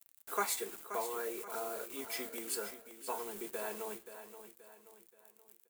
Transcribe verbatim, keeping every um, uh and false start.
Question by uh, YouTube user Barnaby Bear nine.